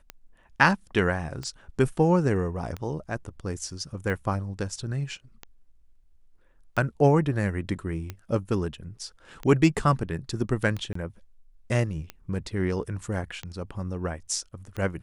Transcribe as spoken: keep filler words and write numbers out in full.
after as before their arrival at the places of their final destination. An ordinary degree of vigilance would be competent to the prevention of any material infractions upon the rights of the revenue.